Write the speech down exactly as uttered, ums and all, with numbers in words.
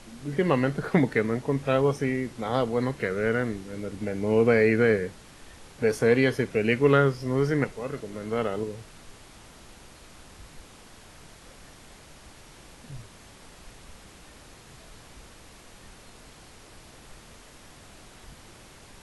últimamente como que no he encontrado así nada bueno que ver en, en el menú de ahí de, de series y películas. No sé si me puedo recomendar algo.